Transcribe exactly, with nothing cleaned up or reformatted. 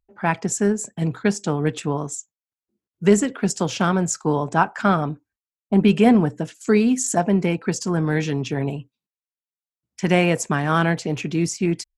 practices, and crystal rituals. Visit crystal shaman school dot com and begin with the free seven-day crystal immersion journey. Today, it's my honor to introduce you